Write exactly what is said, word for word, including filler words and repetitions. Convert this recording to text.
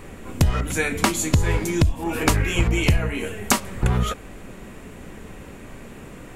Representing three six eight Music Group in the D M V area.